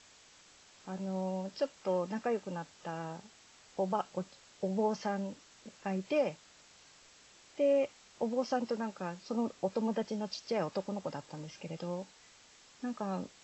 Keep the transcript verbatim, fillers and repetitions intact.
あのちょっと仲良くなったおば お, お坊さんがいて、でお坊さんとなんかそのお友達のちっちゃい男の子だったんですけれど、なんか